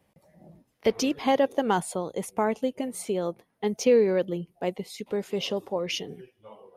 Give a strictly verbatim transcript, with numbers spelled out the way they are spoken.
The deep head of the mussel is partly concealed anteriorly by the superficial portion.